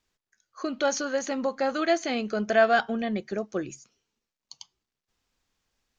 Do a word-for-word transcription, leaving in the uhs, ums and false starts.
Junto a su desembocadura se encontraba una necrópolis.